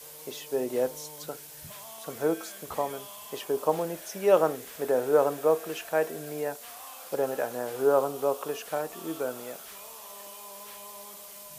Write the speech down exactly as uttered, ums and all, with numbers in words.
Ich will jetzt zu, zum Höchsten kommen. Ich will kommunizieren mit der höheren Wirklichkeit in mir oder mit einer höheren Wirklichkeit über mir.